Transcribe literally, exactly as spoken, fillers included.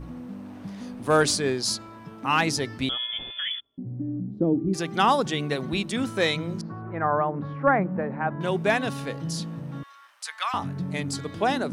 versus Isaac being. So he's acknowledging that we do things in our own strength that have no benefit to God and to the plan of